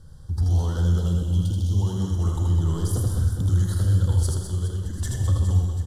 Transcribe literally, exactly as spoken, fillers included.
Pour la nouvelle année deux mille vingt-deux pour la Covid de l'Ouest, de l'Ukraine, alors ça va être l'agriculture, enfin non.